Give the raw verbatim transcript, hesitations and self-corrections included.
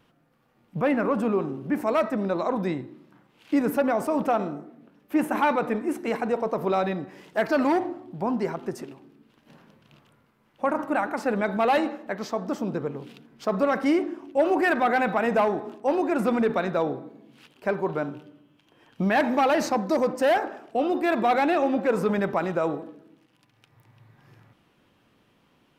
بين رجل بفلاة من الأرض إذا سمع صوتا في سحابة اسقي حديقة فلان একটা লোক বন দিয়ে হাঁটতেছিল হঠাৎ করে আকাশের মেঘমালায় একটা শব্দ শুনতে পেল শব্দটা কি অমুকের বাগানে পানি দাও অমুকের জমিনে পানি দাও খেয়াল করবেন মেঘমালায় শব্দ হচ্ছে অমুকের বাগানে অমুকের জমিনে পানি দাও